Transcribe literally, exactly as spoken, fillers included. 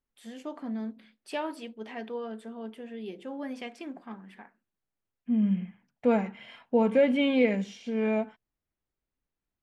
只是说可能交集不太多了之后，就是也就问一下近况的事儿。嗯，对，我最近也是。